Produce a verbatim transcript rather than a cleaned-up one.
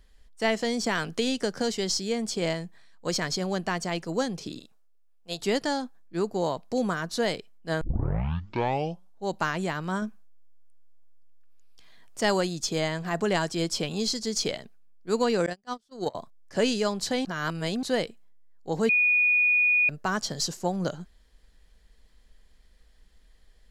在分享第一个科学实验前，我想先问大家一个问题：你觉得如果不麻醉能或拔牙吗？在我以前还不了解潜意识之前，如果有人告诉我可以用吹麻没醉，我会八成是疯了。